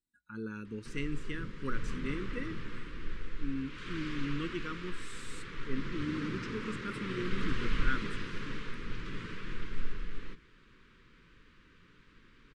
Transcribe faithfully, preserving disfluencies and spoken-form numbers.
a la docencia por accidente, no llegamos, en, en muchos otros casos no llegamos ni preparados.